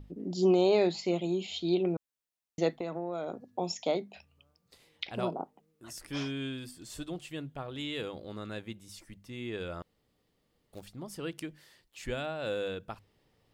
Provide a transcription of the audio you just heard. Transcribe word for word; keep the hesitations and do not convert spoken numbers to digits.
Dîner, heu, séries, films, des apéros, heu, en Skype. Alors, Voilà. ce que ce dont tu viens de parler, heu, on en avait discuté, heu, un confinement. C'est vrai que tu as, heu, par